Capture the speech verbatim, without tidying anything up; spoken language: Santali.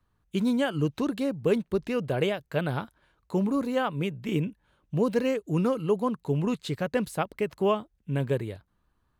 ᱤᱧ ᱤᱧᱟᱹᱜ ᱞᱩᱛᱩᱨ ᱜᱮ ᱵᱟᱹᱧ ᱯᱟᱹᱛᱭᱟᱹᱣ ᱫᱟᱲᱮᱭᱟᱜ ᱠᱟᱱᱟ ! ᱠᱩᱢᱲᱩ ᱨᱮᱭᱟᱜ ᱢᱤᱫ ᱫᱤᱱ ᱢᱩᱫᱽᱨᱮ ᱩᱱᱟᱹᱜ ᱞᱚᱜᱚᱱ ᱠᱩᱢᱲᱩ ᱪᱮᱠᱟᱛᱮᱢ ᱥᱟᱵ ᱠᱮᱫ ᱠᱚᱣᱟ ? (ᱱᱟᱜᱟᱨᱤᱭᱟᱹ)